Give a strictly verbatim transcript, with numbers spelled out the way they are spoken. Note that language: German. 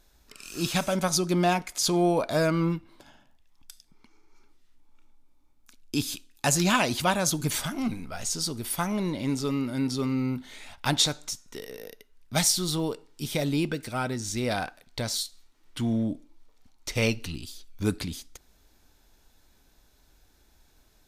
ich habe einfach so gemerkt, so, ähm, ich, also ja, ich war da so gefangen, weißt du, so gefangen in so ein, in so ein, anstatt, äh, weißt du, so, ich erlebe gerade sehr, dass du täglich, wirklich